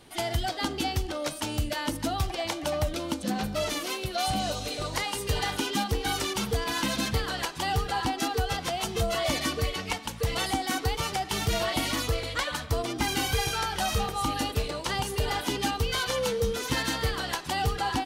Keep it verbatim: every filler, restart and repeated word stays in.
Hacerlo también, no sigas corriendo, lucha conmigo. Ay, mira si lo mío gusta, seguro que no lo la tengo. Vale la pena que tú crees, vale la pena que tú crees. Vale la pena. Ay, póngame ese coro como es. Ay, mira si lo mío gusta, seguro que